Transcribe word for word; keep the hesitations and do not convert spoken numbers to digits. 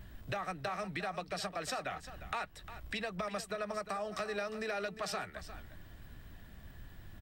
Dahan-dahang binabagtas ang kalsada at pinagmamasdan ang mga taong kanilang nilalagpasan.